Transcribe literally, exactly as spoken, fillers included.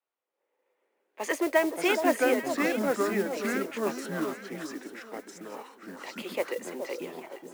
Was ist mit deinem Zeh passiert? Was ist mit deinem Zeh passiert? Rief sie dem Spatz nach. Da kicherte es hinter ihr.